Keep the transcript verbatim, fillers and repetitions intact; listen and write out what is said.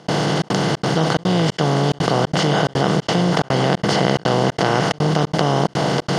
落緊雨仲要趕住去林村大洋斜道打乒乓波